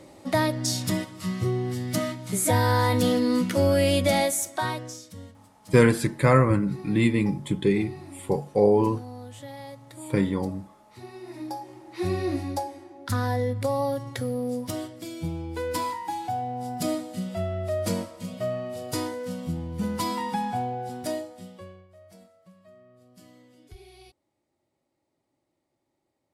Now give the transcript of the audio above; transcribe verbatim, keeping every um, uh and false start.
There is a caravan leaving today for Al Fayoum.